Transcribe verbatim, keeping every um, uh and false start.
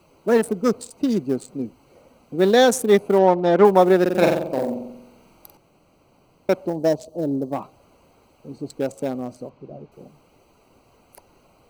Vad är det för gudstid just nu? Vi läser ifrån Romarbrevet tretton. tretton vers elva. Och så ska jag säga några saker därifrån.